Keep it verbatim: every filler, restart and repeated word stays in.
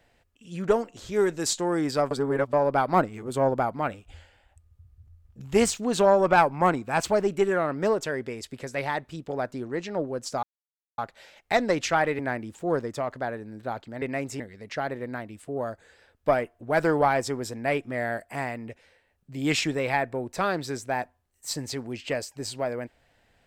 you don't hear the stories of it was all about money. It was all about money. This was all about money. That's why they did it on a military base, because they had people at the original Woodstock, and they tried it in ninety-four. They talk about it in the documentary. In nineteen, they tried it in ninety-four, but weather-wise, it was a nightmare. And the issue they had both times is that since it was just, this is why they went